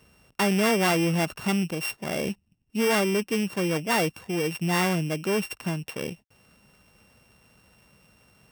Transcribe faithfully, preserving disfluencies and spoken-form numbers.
I know why you have come this way. You are looking for your wife who is now in the ghost country.